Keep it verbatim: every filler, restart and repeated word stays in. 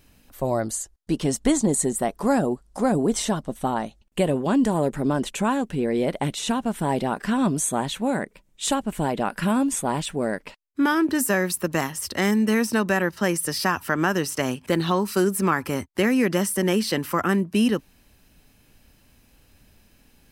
forms. Because businesses that grow, grow with Shopify. Get a one dollar per month trial period at shopify.com slash work. Shopify.com slash work. Mom deserves the best, and there's no better place to shop for Mother's Day than Whole Foods Market. They're your destination for unbeatable